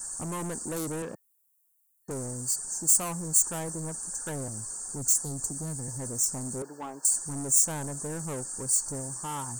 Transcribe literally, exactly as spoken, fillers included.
A moment later, she saw him striding up the trail, which they together had ascended once when the sun of their hope was still high.